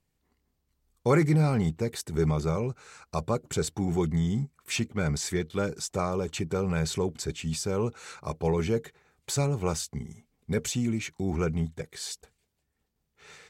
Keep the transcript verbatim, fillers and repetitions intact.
Originální text vymazal a pak přes původní, v šikmém světle stále čitelné sloupce čísel a položek psal vlastní, nepříliš úhledný text.